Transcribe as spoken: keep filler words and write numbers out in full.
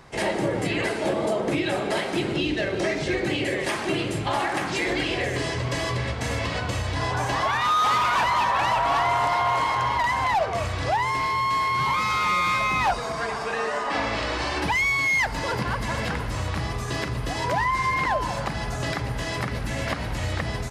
And we're beautiful, we don't like you either. We're cheerleaders, we are cheerleaders.